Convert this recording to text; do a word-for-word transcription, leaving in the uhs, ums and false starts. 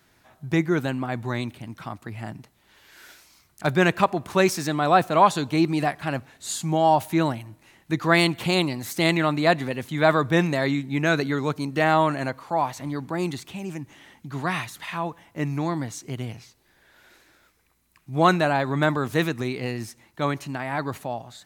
bigger than my brain can comprehend. I've been a couple places in my life that also gave me that kind of small feeling. The Grand Canyon, standing on the edge of it. If you've ever been there, you, you know that you're looking down and across, and your brain just can't even grasp how enormous it is. One that I remember vividly is going to Niagara Falls